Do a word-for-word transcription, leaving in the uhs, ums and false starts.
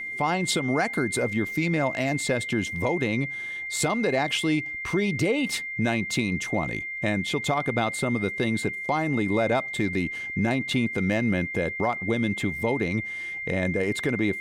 find some records of your female ancestors voting, some that actually predate nineteen twenty. And she'll talk about some of the things that finally led up to the nineteenth Amendment that brought women to voting. And uh, it's going to be a